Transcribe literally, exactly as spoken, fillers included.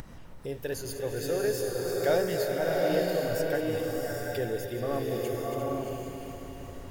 Entre sus profesores cabe mencionar a Pietro Mascagni, que lo estimaba mucho.